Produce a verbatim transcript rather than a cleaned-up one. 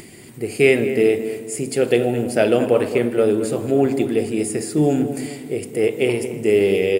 de gente. Si yo tengo un salón, por ejemplo, de usos múltiples y ese Zoom este, es de